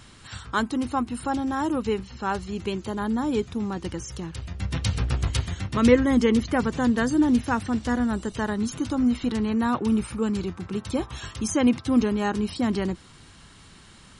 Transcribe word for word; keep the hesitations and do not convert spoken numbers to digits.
antony fampifanana ireo vehivavy ben'ny tanàna eto Madagasikara. Mamelona indray ny fitiavan-tanindrazana ny fahafantarana ny tantaran'isy teto amin'ny firenena hoy ny filohan'ny Repoblika isan'ny mpitondra ny ary ny fiandriana